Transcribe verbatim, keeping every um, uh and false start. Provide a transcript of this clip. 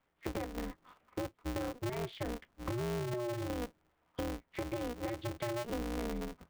Together, Hook will mention Green Dolly in Her Day Legendary England.